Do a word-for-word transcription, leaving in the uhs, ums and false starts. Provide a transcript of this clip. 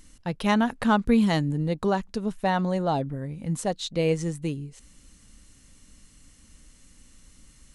I cannot comprehend the neglect of a family library in such days as these.